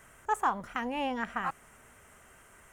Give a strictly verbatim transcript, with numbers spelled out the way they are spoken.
ก็สองครั้งเองอะค่ะ